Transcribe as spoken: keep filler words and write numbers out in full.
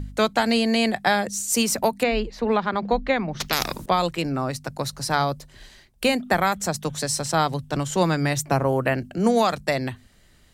Tota niin, niin äh, siis okei, sullahan on kokemusta palkinnoista, koska sä oot kenttäratsastuksessa saavuttanut Suomen mestaruuden nuorten